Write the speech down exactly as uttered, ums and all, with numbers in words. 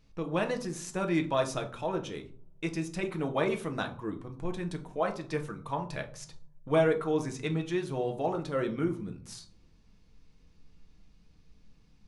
But when it is studied by psychology, it is taken away from that group and put into quite a different context, where it causes images or voluntary movements.